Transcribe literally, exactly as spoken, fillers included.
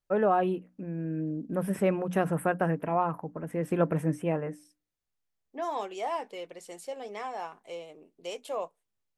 Hoy lo hay, mm, no sé si hay muchas ofertas de trabajo, por así decirlo, presenciales. No, olvídate, presencial no hay nada. Em, de hecho.